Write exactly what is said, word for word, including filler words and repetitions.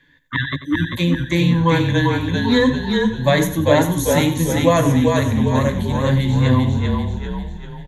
E quem tem uma graninha vai estudar no centro de Guarulhos, né, que mora aqui na região